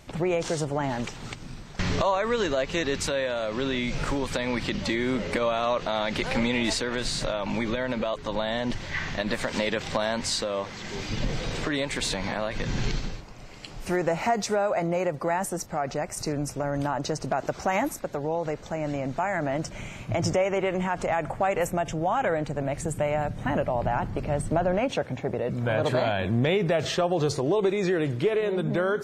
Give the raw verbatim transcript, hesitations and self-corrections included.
three acres of land. Oh, I really like it. It's a uh, really cool thing we could do, go out, uh, get community service. Um, we learn about the land and different native plants, so it's pretty interesting. I like it. Through the Hedgerow and Native Grasses Project, students learn not just about the plants, but the role they play in the environment. And today they didn't have to add quite as much water into the mix as they uh, planted all that, because Mother Nature contributed a little bit. That's right. Made that shovel just a little bit easier to get in the dirt.